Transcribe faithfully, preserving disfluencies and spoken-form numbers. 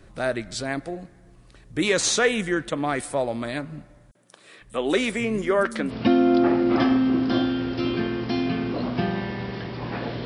that example. Be a savior to my fellow man, believing your con-